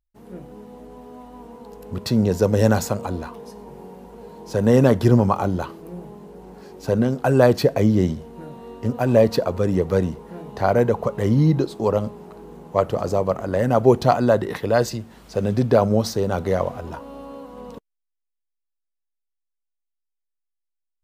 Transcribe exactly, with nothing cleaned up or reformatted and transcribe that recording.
mutum ya zama yana son Allah, sannan yana girmama Allah, sannan Allah ya ce a yi yayi, in Allah ya ce a bari ya bari, tare da kwaɗayi da tsoron wato azabar Allah, yana bauta Allah da ikhlasi, sannan duk damuwarsa yana gaya wa Allah.